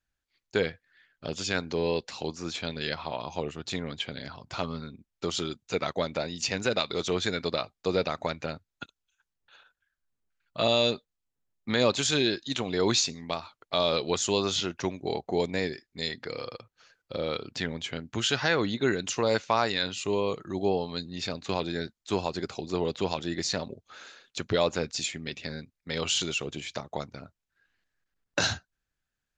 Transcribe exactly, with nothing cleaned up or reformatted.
对，呃，之前很多投资圈的也好啊，或者说金融圈的也好，他们都是在打掼蛋，以前在打德州，现在都打都在打掼蛋。呃，没有，就是一种流行吧。呃，我说的是中国国内那个呃金融圈，不是还有一个人出来发言说，如果我们你想做好这件做好这个投资或者做好这一个项目，就不要再继续每天没有事的时候就去打掼蛋。